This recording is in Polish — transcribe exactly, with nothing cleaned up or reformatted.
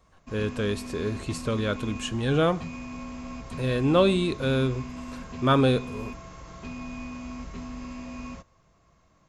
To jest historia Trójprzymierza. No i mamy